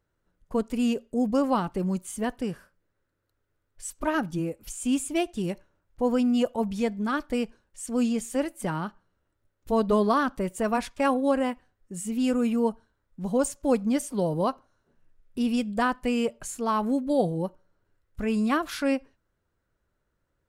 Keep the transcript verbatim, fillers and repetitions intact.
котрі убиватимуть святих. Справді, всі святі повинні об'єднати свої серця, подолати це важке горе з вірою в Господнє Слово і віддати славу Богу, прийнявши